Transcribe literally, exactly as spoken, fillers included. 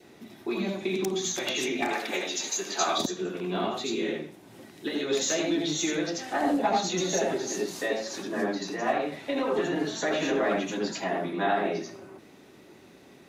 We have people specially allocated to the task of looking after you. Let your estate room steward and the passenger services desks know today in order that special arrangements can be made.